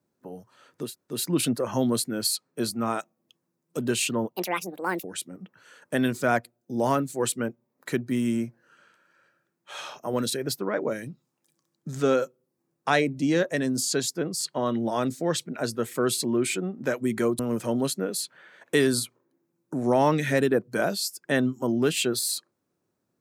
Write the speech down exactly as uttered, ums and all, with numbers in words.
The, the solution to homelessness is not additional interactions with law enforcement. And in fact, law enforcement could be, I want to say this the right way, the idea and insistence on law enforcement as the first solution that we go to with homelessness is wrong-headed at best and malicious